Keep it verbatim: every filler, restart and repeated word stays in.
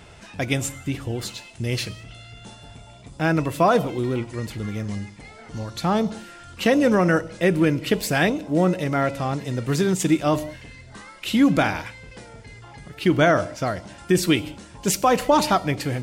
against the host nation. And number five, but we will run through them again one more time. Kenyan runner Edwin Kipsang won a marathon in the Brazilian city of Cuba, or Cuba, sorry, this week, despite what happening to him